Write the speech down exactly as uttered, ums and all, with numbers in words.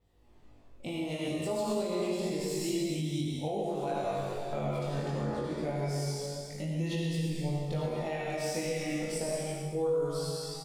And it's also really interesting to see the overlap of territories, because indigenous people don't have the same perception of borders